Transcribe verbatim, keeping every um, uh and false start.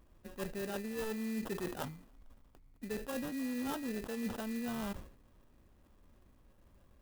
porque era bien chiquita. Después de un año, mis amigas